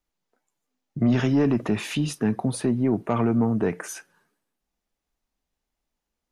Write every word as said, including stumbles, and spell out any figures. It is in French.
Myriel était fils d'un conseiller au parlement d'Aix.